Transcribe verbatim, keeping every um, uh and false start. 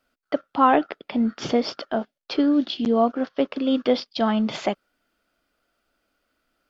The park consists of two geographically disjoint sections.